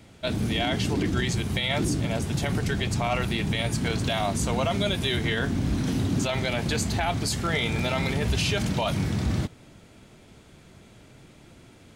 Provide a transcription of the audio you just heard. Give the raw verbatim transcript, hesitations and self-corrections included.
As the actual degrees advance, and as the temperature gets hotter, the advance goes down. So what I'm going to do here is I'm going to just tap the screen, and then I'm going to hit the shift button.